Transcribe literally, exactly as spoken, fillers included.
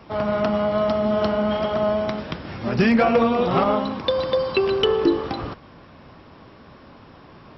Madingalo,